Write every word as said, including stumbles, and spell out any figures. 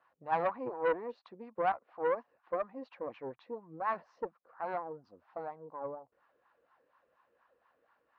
Now he orders to be brought forth from his treasure two massive crowns of fine gold.